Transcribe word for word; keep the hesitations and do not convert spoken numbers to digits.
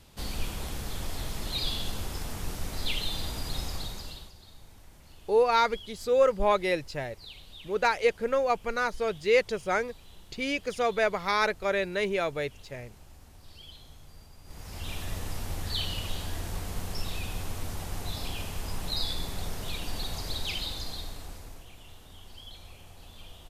ओ आब किशोर भऽ गेल छथि मुदा एखनहु अपनासँ जेठ सङ्ग ठीकसँ व्यवहार करय नहि अबैत छनि।